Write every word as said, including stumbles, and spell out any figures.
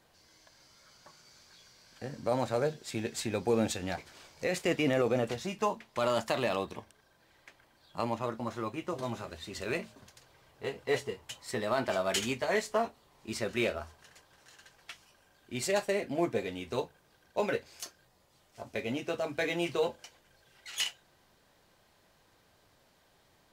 ¿Eh? Vamos a ver si, si lo puedo enseñar. Este tiene lo que necesito para adaptarle al otro. Vamos a ver cómo se lo quito, vamos a ver si se ve. ¿Eh? Este se levanta la varillita esta y se pliega. Y se hace muy pequeñito. Hombre, tan pequeñito, tan pequeñito...